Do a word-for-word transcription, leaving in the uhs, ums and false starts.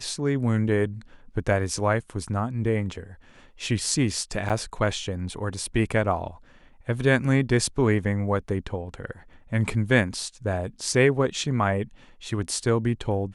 seriously wounded, but that his life was not in danger. She ceased to ask questions or to speak at all, evidently disbelieving what they told her, and convinced that, say what she might, she would still be told